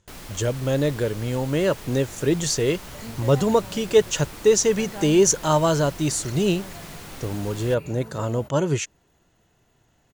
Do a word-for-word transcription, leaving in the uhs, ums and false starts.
जब मैंने गर्मियों में अपने फ्रिज से मधुमक्खी के छत्ते से भी तेज आवाज़ आती सुनी तो मुझे अपने कानों पर विश्वास